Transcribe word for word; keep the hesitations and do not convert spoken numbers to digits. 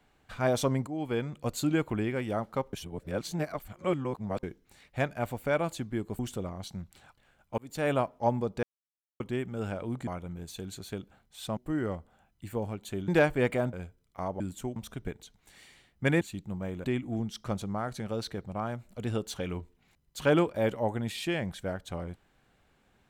har jeg som min gode ven og tidligere kollega Jakob Sørup-Hjalsen her. Han er forfatter til biografi Buster Larsen, og vi taler om, hvordan det med at have udgivet med Sælge sig selv som bøger i forhold til. Der vil jeg gerne arbejde to som skribent. Men et sit normale del ugens content marketing redskab med dig, og det hedder Trello. Trello er et organiseringsværktøj,